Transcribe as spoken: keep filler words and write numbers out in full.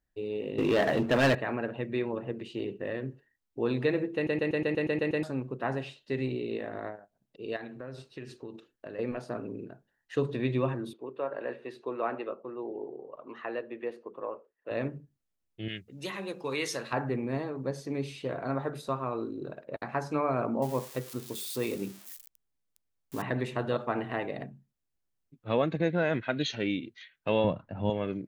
إيه يعني انت مالك يا عم، انا بحب ايه وما بحبش ايه، فاهم؟ والجانب التاني التاني مثلا كنت عايز اشتري، آه، يعني كنت عايز اشتري سكوتر، الاقي مثلا شفت فيديو واحد للسكوتر، الاقي الفيس كله عندي بقى كله محلات بيبيع سكوترات، فاهم؟ امم. دي حاجة كويسة لحد ما، بس مش أنا ما بحبش صراحة ال- يعني حاسس إن هو مؤفر في حتة الخصوصية دي، ما أحبش حد يعرف عني حاجة يعني. هو انت كده كده يعني محدش هي هو هو ما